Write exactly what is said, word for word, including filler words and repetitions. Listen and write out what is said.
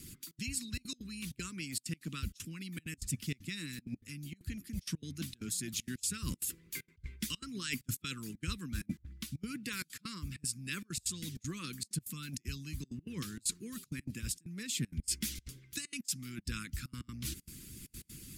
These legal weed gummies take about twenty minutes to kick in, and you can control the dosage yourself. Unlike the federal government, Mood dot com has never sold drugs to fund illegal wars or clandestine missions. Thanks, Mood dot com.